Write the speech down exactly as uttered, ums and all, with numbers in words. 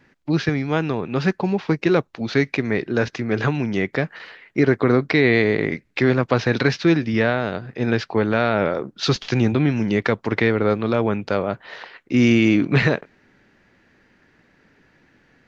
Puse mi mano, no sé cómo fue que la puse, que me lastimé la muñeca y recuerdo que, que me la pasé el resto del día en la escuela sosteniendo mi muñeca porque de verdad no la aguantaba. Y